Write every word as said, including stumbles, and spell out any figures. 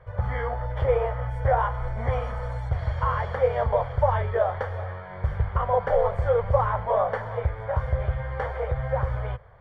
You can't stop me. I am a fighter. I'm a born survivor.